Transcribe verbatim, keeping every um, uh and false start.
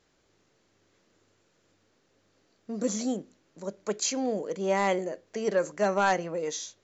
блин вот почему реально ты разговариваешь